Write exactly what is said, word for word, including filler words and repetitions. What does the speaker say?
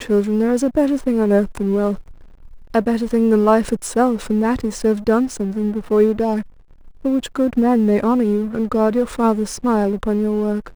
children, there is a better thing on earth than wealth, a better thing than life itself, and that is to have done something before you die, for which good men may honour you, and God your Father smile upon your work.